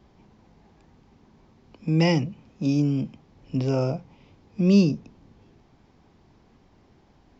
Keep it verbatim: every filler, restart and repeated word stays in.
man in the me